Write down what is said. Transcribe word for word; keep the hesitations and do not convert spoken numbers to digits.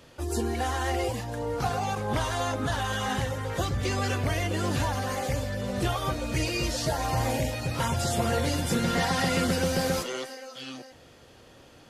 Tonight, oh my mind, hook you at a brand new high. Don't be shy, I just wanna live tonight.